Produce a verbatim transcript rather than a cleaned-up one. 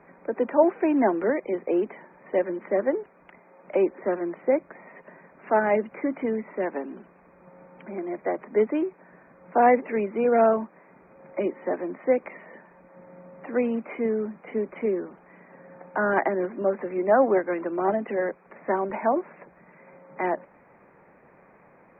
But the toll-free number is eight seven seven, eight seven six, five two two seven. And if that's busy, five three zero, eight seven six, three two two two. Uh, and as most of you know, we're going to monitor sound health at